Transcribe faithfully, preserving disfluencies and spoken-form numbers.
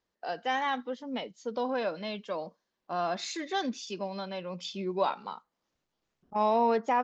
呃，加拿大不是每次都会有那种呃市政提供的那种体育馆吗？哦，加